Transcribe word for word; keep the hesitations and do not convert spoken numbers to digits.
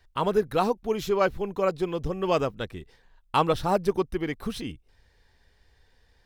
আমাদের গ্রাহক পরিষেবায় ফোন করার জন্য ধন্যবাদ আপনাকে। আমরা সাহায্য করতে পেরে খুশি।